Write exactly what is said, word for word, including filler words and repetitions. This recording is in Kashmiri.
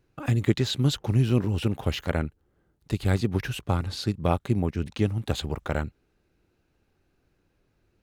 انہِ گٔٹس منٛز کُنُے زوٚن روزُن خۄش کران تکیاز بہٕ چھس پانس سۭتۍ باقٕے موجودگین ہنٛد تصور کران۔